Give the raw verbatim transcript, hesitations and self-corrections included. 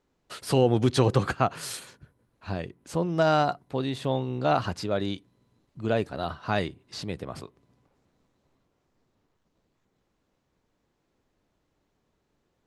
総務部長とかはい。そんなポジションがはち割ぐらいかな。はい。占めてます。